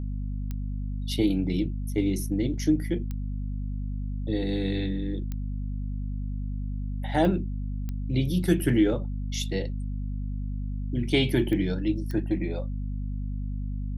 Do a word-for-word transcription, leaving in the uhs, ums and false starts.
şeyindeyim, seviyesindeyim. Çünkü e, hem ligi kötülüyor, işte ülkeyi kötülüyor, ligi kötülüyor.